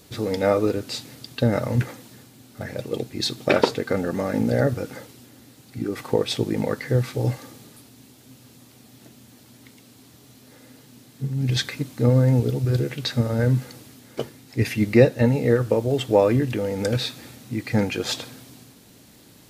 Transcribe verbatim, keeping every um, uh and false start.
Easily now that it's down. I had a little piece of plastic under mine there, but you of course will be more careful. And just keep going a little bit at a time. If you get any air bubbles while you're doing this, you can just